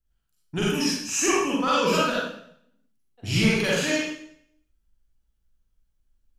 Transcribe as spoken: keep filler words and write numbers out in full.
Ne touche surtout pas au jetin. J'y ai caché